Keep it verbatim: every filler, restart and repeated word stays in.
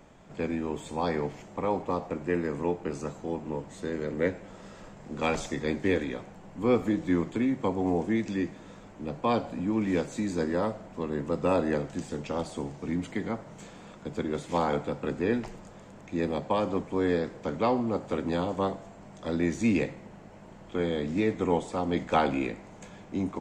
ker jo osvajal prav ta predel Evrope, zahodno, severne, Galskega imperija. V videu tri pa bomo videli napad Julija Cizarja, torej vladarja v tistem času rimskega, kateri osvajajo ta predel, ki je napadal, to je ta glavna trdnjava Alezije, to je jedro same Galije. In